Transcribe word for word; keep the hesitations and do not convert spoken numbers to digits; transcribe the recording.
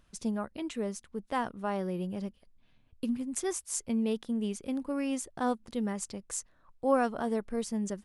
testing our interest without violating etiquette. It consists in making these inquiries of the domestics or of other persons of